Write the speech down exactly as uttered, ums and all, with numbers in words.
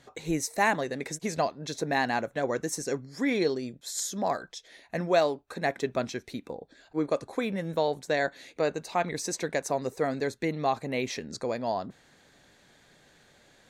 his family then, because he's not just a man out of nowhere. This is a really smart and well-connected bunch of people. We've got the Queen involved there, but at the time your sister gets on the throne, there's been machinations going on.